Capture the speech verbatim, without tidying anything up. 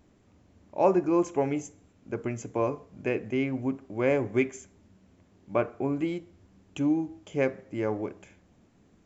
all the girls promised the principal that they would wear wigs but only two kept their word